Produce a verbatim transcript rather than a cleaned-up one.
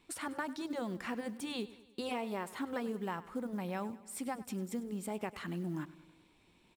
सानना गिनो ओंखारोदि ए आइ आ सामलायोब्ला फोरोंनायाव सिगांथिं जोंनि जायगा थानाय नङा।